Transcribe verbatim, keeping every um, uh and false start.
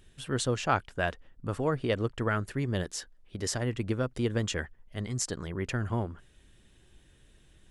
were so shocked that, before he had looked around three minutes, he decided to give up the adventure and instantly return home.